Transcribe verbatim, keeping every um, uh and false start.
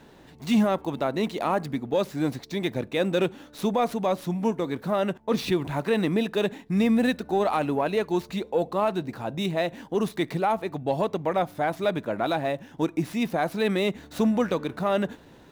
जी हां, आपको बता दें कि आज बिग बॉस सीजन सोलह के घर के अंदर सुबह सुबह सुंबू टोकर खान और शिव ठाकरे ने मिलकर निमृत कौर आलूवालिया को उसकी औकात दिखा दी है और उसके खिलाफ एक बहुत बड़ा फैसला भी कर डाला है। और इसी फैसले में सुंबू टोकर खान